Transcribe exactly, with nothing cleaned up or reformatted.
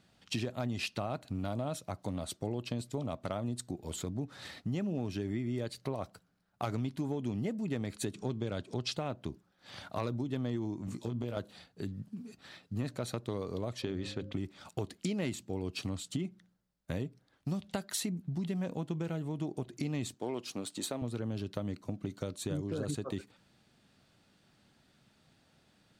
Čiže ani štát na nás, ako na spoločenstvo, na právnickú osobu, nemôže vyvíjať tlak. Ak my tú vodu nebudeme chcieť odberať od štátu, ale budeme ju odberať, dneska sa to ľahšie vysvetlí, od inej spoločnosti, hej, no tak si budeme odoberať vodu od inej spoločnosti. Samozrejme, že tam je komplikácia už zase tých...